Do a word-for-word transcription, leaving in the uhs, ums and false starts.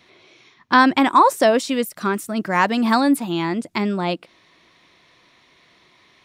Um, and also, she was constantly grabbing Helen's hand and, like,